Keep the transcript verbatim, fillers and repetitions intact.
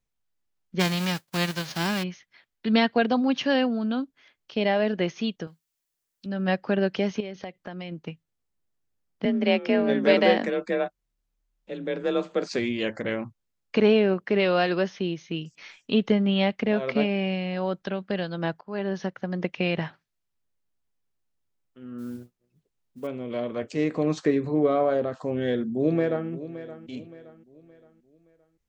Ya ni me acuerdo, ¿sabes? Me acuerdo mucho de uno que era verdecito. No me acuerdo qué hacía exactamente. Tendría que Mm, El volver verde a... creo que era, el verde los perseguía, creo. Creo, creo, algo así, sí. Y tenía, La creo verdad, que otro, pero no me acuerdo exactamente qué era. mm, bueno, la verdad que con los que yo jugaba era con el boomerang y